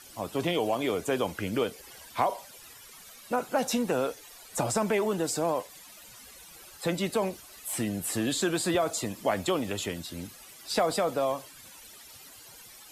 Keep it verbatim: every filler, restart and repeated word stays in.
哦，昨天有网友有这种评论。好，那赖清德早上被问的时候，陈吉仲请辞是不是要请挽救你的选情？笑笑的哦。